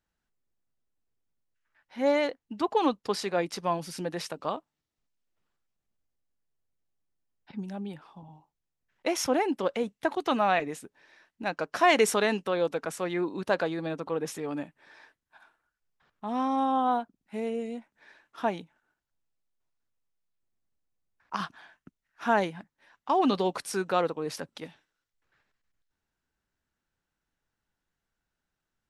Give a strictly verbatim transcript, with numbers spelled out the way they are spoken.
へえ、どこの都市が一番お勧めでしたか？へ、南はあ。え、ソレント、え、行ったことないです。なんか帰れソレントよとかそういう歌が有名なところですよね。ああ、へえ、はい。あ、はい、は青の洞窟があるところでしたっけ？